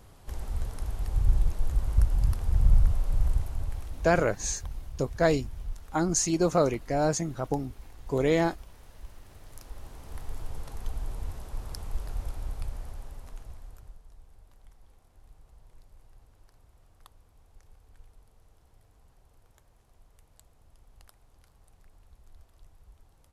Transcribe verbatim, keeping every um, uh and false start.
Guitarras Tokai han sido fabricadas en Japón, Corea